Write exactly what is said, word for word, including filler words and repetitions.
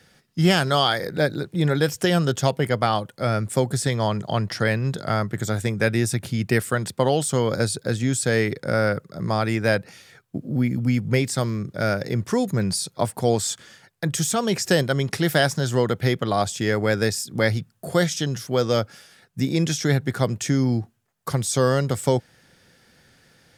Yeah, no, I, let, you know, let's stay on the topic about um, focusing on on trend um, because I think that is a key difference. But also, as as you say, uh, Marty, that we we made some uh, improvements, of course, and to some extent. I mean, Cliff Asness wrote a paper last year where this where he questioned whether the industry had become too concerned or focused